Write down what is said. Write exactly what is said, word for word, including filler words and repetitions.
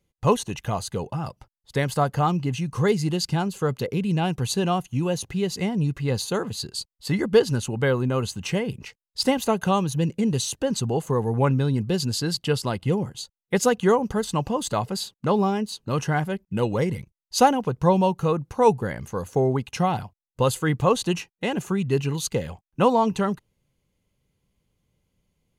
Postage costs go up. Stamps dot com gives you crazy discounts for up to eighty-nine percent off U S P S and U P S services, so your business will barely notice the change. Stamps dot com has been indispensable for over one million businesses just like yours. It's like your own personal post office. No lines, no traffic, no waiting. Sign up with promo code PROGRAM for a four-week trial, plus free postage and a free digital scale. No long-term...